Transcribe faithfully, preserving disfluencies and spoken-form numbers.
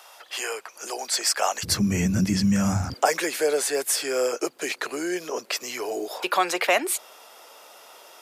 Hier lohnt es sich gar nicht zu mähen in diesem Jahr. Eigentlich wäre das jetzt hier üppig grün und kniehoch. Die Konsequenz?